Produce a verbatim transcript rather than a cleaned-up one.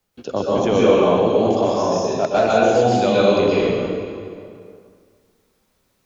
en plusieurs langues en français à Alphonse Villaroquet.